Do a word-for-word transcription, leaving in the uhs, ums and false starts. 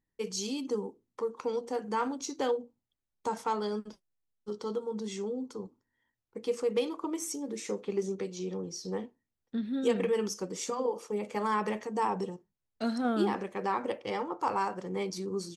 Impedido por conta da multidão. Tá falando todo mundo junto, porque foi bem no comecinho do show que eles impediram isso, né? E a Uhum. primeira música do show foi aquela Abracadabra. E Aham. abracadabra é uma palavra, né, de uso